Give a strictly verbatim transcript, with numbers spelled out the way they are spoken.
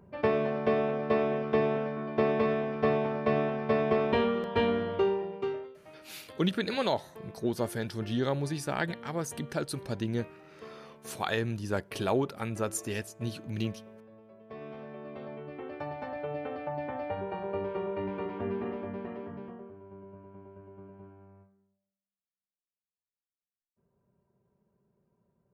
Und ich bin immer noch ein großer Fan von Jira, muss ich sagen, aber es gibt halt so ein paar Dinge, vor allem dieser Cloud-Ansatz, der jetzt nicht unbedingt